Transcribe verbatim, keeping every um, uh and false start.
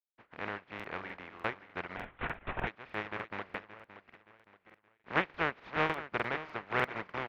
energy L E D lights that emit light shaded magenta. Research shows that a mix of red and blue